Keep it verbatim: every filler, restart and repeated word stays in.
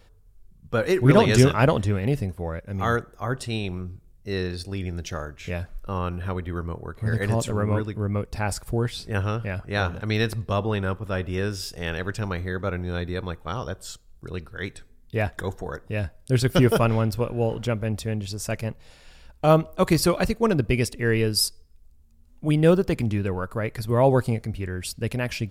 But it we really don't isn't. do. I don't do anything for it. I mean, our our team is leading the charge. Yeah. On how we do remote work here, and it's a remote really, remote task force. Uh-huh. Yeah, yeah. I mean, it's bubbling up with ideas, and every time I hear about a new idea, I'm like, wow, that's really great. Yeah, go for it. Yeah, there's a few fun ones. What we'll jump into in just a second. Um, okay, so I think one of the biggest areas, we know that they can do their work, right? Because we're all working at computers. They can actually